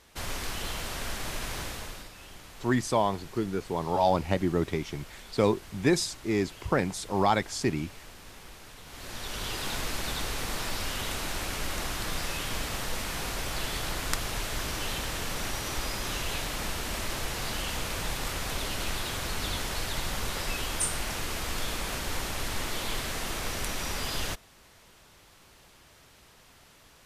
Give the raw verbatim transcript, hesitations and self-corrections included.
Three songs, including this one, are all in heavy rotation. So this is Prince, Erotic City.